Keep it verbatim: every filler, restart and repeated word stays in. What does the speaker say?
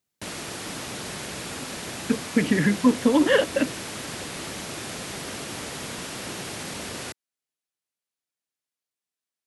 どういうこと？